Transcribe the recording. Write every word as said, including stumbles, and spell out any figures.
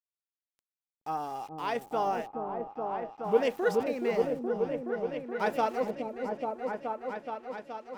Uh, I thought, I thought when they first came in, I thought, I thought, I thought, I thought, I thought, I thought,